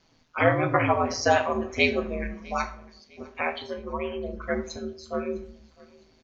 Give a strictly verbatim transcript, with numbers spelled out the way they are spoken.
I remember how I sat on the table there in the blackness, with patches of green and crimson swimming